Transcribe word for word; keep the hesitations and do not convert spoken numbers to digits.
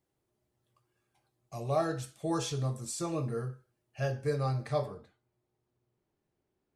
A large portion of the cylinder had been uncovered.